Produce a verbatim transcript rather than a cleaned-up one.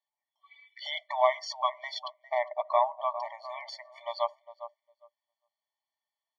He twice published an account of the results in philosophy.